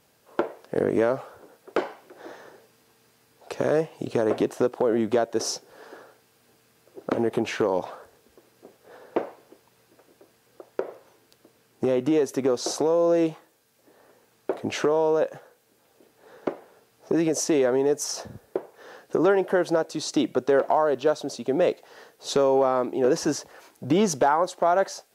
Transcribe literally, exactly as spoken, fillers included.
There we go. Okay, you got to get to the point where you've got this under control. The idea is to go slowly, control it. As you can see, I mean, it's the learning curve's not too steep, but there are adjustments you can make. So, um, you know, this is these balanced products.